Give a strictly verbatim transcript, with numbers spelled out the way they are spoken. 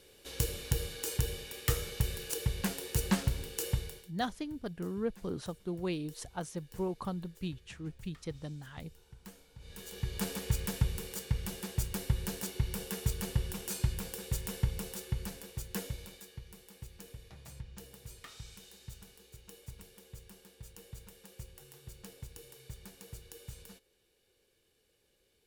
Nothing but the ripples of the waves as they broke on the beach, repeated the knife.